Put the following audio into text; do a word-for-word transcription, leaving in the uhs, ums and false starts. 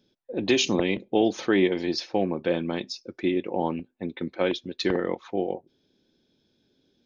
Additionally, all three of his former bandmates appeared on and composed material for